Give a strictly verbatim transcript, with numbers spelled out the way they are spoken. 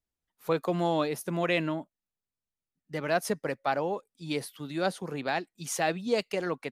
Fue como este Moreno de verdad se preparó y estudió a su rival y sabía qué era lo que